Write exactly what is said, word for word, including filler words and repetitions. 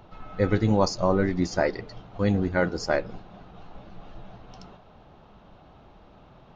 Everything was already decided, when we heard the siren.